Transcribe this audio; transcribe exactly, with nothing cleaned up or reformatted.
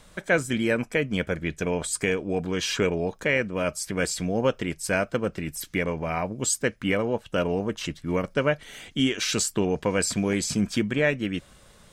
Козленка, Днепропетровская область, Широкая, двадцать восьмого, тридцатого, тридцать первого августа, первого, второго, четвёртого и шестого по восьмое сентября, девять